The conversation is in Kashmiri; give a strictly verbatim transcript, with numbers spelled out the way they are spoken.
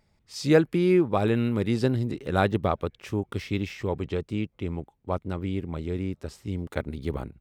سی ایل پی والٮ۪ن مٔریٖضَن ہٕنٛدِ علاجہٕ باپتھ چھُ کٔشیٖرِ شعبہٕ جٲتی ٹیٖمُک واتناویر معیاری تسلیم کرنہٕ یِوان۔